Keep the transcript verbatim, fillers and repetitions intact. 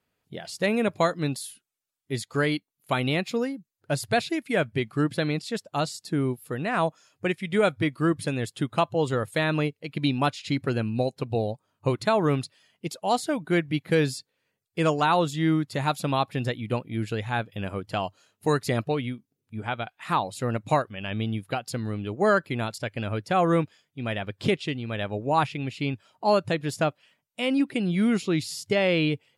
Yeah, staying in apartments is great financially, especially if you have big groups. I mean, it's just us two for now, but if you do have big groups and there's two couples or a family, it can be much cheaper than multiple hotel rooms. It's also good because it allows you to have some options that you don't usually have in a hotel. For example, you you have a house or an apartment. I mean, you've got some room to work. You're not stuck in a hotel room. You might have a kitchen. You might have a washing machine, all that type of stuff. And you can usually stay